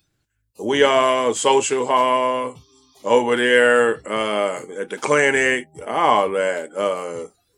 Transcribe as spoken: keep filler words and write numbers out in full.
We all social hall over there uh, at the clinic, all that. Uh,